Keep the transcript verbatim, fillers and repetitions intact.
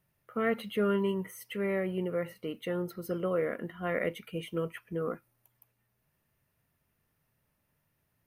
Prior to joining Strayer University, Jones was a lawyer and higher education entrepreneur.